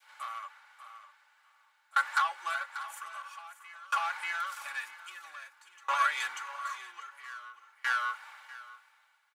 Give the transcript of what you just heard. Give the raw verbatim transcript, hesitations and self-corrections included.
an outlet for the hot air, hot air and an inlet to draw in cooler air. air.